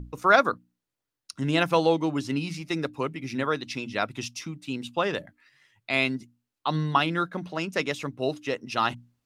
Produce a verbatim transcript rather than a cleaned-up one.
forever. And the N F L logo was an easy thing to put because you never had to change it out because two teams play there. And a minor complaint, I guess, from both Jet and Giant